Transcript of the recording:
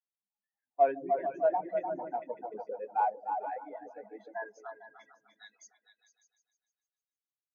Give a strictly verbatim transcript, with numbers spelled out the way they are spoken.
آرزوی امسال هم خیلی متفاوت با سال قبل. برای اکسیبیشن هستم